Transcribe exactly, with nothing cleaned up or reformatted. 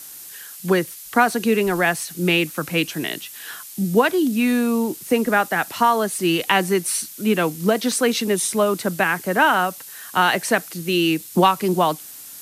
with prosecuting arrests made for patronage. What do you think about that policy as it's, you know, legislation is slow to back it up, uh, except the walking wall?